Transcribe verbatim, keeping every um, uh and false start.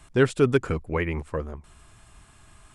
There stood the cook waiting for them.